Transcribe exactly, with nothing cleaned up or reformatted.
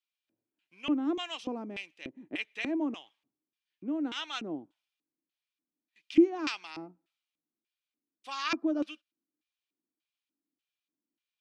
Non amano solamente e temono. Non amano. Chi ama fa acqua da tutti.